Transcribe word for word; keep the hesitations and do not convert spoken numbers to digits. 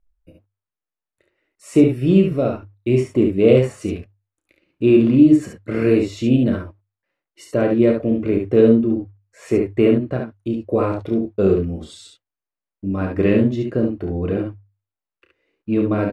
Se viva estivesse, Elis Regina estaria completando setenta e quatro anos. Uma grande cantora e uma